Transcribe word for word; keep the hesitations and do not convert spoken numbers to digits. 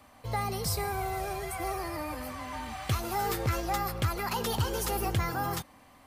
Pas les choses, non. Allô, allô, allô, Eddie, Eddie, je te parle.